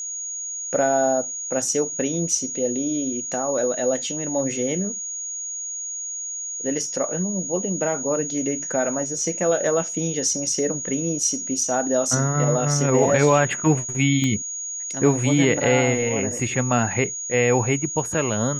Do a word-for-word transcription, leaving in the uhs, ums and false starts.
para para ser o príncipe ali e tal. Ela, ela tinha um irmão gêmeo. Eles tro... Eu não vou lembrar agora direito, cara, mas eu sei que ela, ela finge, assim, ser um príncipe, sabe? Ela se, ela Ah, se eu, eu veste. acho que eu vi. Eu não Eu vou vi, lembrar agora, é, se velho. chama Re- é, O Rei de Porcelana,